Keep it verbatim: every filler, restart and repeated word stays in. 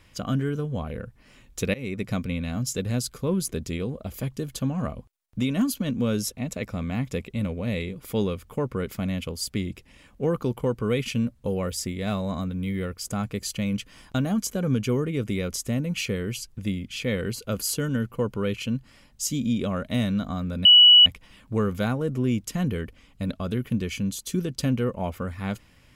to Under the Wire. Today, the company announced it has closed the deal effective tomorrow. The announcement was anticlimactic in a way, full of corporate financial speak. Oracle Corporation, O R C L, on the New York Stock Exchange, announced that a majority of the outstanding shares, the shares of Cerner Corporation, C E R N, on the Nasdaq, were validly tendered, and other conditions to the tender offer have